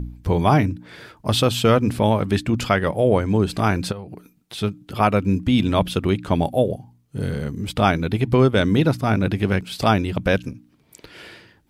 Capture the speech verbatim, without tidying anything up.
på vejen, og så sørger den for, at hvis du trækker over imod stregen, så, så retter den bilen op, så du ikke kommer over øh, stregen. Og det kan både være midterstregen, og det kan være stregen i rabatten.